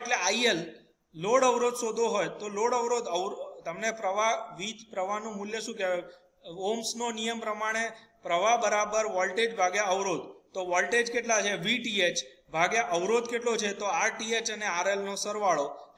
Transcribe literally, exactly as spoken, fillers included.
એટલે IL load અવરોધ શોધવો હોય તો લોડ અવરોધ તમને પ્રવાહ વીજ પ્રવાહનું મૂલ્ય શું કહેવાય? ઓહ્મ્સનો નિયમ પ્રમાણે પ્રવાહ બરાબર વોલ્ટેજ ભાગ્યા અવરોધ. તો વોલ્ટેજ કેટલા છે? વીટીએચ ભાગ્યા અવરોધ કેટલો છે? તો આરટીએચ અને આરએલ નો સરવાળો.